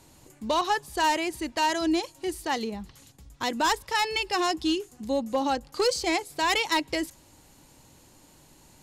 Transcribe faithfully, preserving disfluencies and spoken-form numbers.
बहुत सारे सितारों ने हिस्सा लिया। अरबाज खान ने कहा कि वो बहुत खुश हैं सारे एक्टर्स